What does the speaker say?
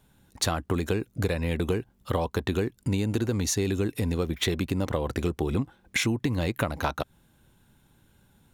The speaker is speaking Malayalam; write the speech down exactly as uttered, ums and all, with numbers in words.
ചാട്ടുളികൾ, ഗ്രനേഡുകൾ, റോക്കറ്റുകൾ, നിയന്ത്രിത മിസൈലുകൾ എന്നിവ വിക്ഷേപിക്കുന്ന പ്രവൃത്തികൾ പോലും ഷൂട്ടിംഗായി കണക്കാക്കാം.